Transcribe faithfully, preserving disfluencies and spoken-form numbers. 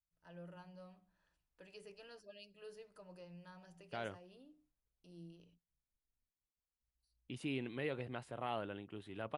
a lo random. Porque sé que en los All Inclusive como que nada más te quedas Claro. ahí y... Y sí, medio que es más cerrado el All Inclusive. La